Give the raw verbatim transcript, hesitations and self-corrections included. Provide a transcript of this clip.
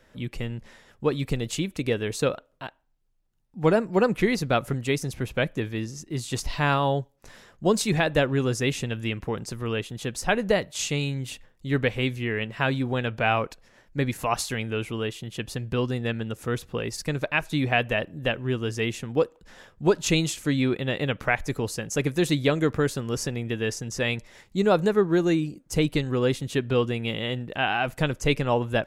you can what you can achieve together. So I, what I'm what I'm curious about from Jason's perspective is is just how, once you had that realization of the importance of relationships, how did that change your behavior and how you went about maybe fostering those relationships and building them in the first place? Kind of after you had that that realization, what what changed for you in a in a practical sense? Like if there's a younger person listening to this and saying, you know, I've never really taken relationship building and I've kind of taken all of that